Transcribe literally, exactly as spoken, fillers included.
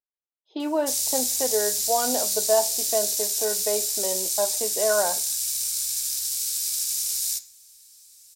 He was considered one of the best defensive third basemen of his era.